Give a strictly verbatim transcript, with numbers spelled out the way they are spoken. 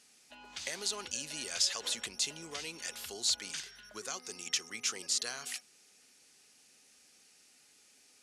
Amazon E V S helps you continue running at full speed without the need to retrain staff,